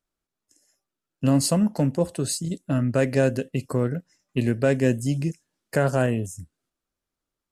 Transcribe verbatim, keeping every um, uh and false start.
L'ensemble comporte aussi un bagad école et le bagadig Karaez.